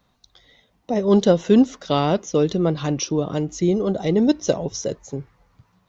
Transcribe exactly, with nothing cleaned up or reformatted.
Bei unter fünf Grad sollte man Handschuhe anziehen und eine Mütze aufsetzen.